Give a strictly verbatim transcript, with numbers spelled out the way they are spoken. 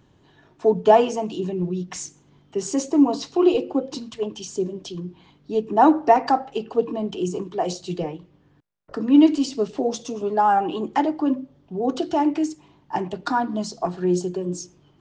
For days and even weeks, the system was fully equipped in twenty seventeen, yet no backup equipment is in place today. Communities were forced to rely on inadequate water tankers and the kindness of residents.